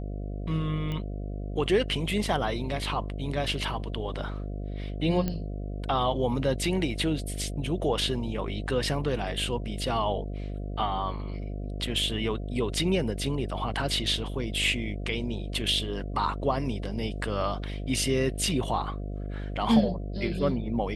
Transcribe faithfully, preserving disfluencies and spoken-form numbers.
嗯，我觉得平均下来应该差不应该是差不多的，因为嗯啊、呃我们的经理就是，如果是你有一个相对来说比较，嗯，就是有有经验的经理的话，他其实会去给你就是把关你的那个一些计划，然后嗯比如说嗯嗯。你某一